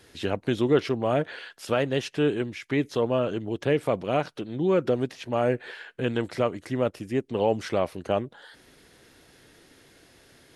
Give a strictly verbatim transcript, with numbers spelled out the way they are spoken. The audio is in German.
Ich habe mir sogar schon mal zwei Nächte im Spätsommer im Hotel verbracht, nur damit ich mal in einem kla- klimatisierten Raum schlafen kann.